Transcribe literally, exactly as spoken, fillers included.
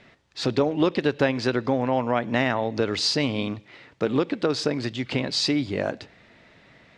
So don't look at the things that are going on right now that are seen, but look at those things that you can't see yet.